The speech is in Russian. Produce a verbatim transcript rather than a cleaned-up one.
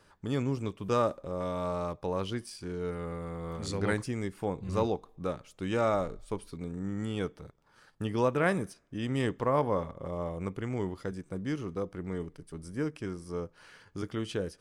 мне нужно туда э, положить э, гарантийный фонд, mm-hmm. залог, да, что я, собственно, не это, не голодранец и имею право э, напрямую выходить на биржу, да, прямые вот эти вот сделки за, заключать.